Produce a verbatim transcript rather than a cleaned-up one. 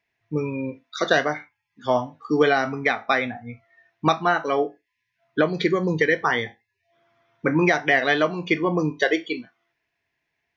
มึงเข้าใจปะท้องคือเวลามึงอยากไปไหนมากๆแล้วแล้วมึงคิดว่ามึงจะได้ไปอ่ะเหมือนมึงอยากแดกอะไรแล้วมึงคิดว่ามึงจะได้กินอ่ะ